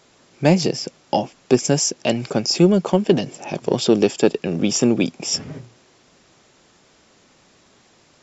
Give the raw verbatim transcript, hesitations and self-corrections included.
measures of business and consumer confidence have also lifted in recent weeks